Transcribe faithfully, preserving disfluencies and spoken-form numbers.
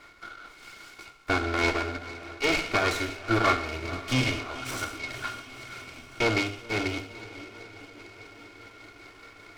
meidän ehkäisypyramidin kivijalka. Eli, eli